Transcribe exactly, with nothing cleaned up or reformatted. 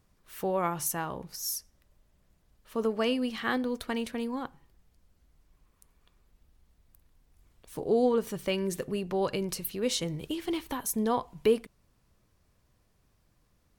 for ourselves for the way we handle twenty twenty-one. For all of the things that we brought into fruition, even if that's not big.